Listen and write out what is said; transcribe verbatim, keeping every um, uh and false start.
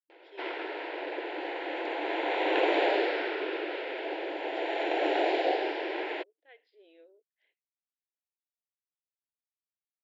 Tadinho.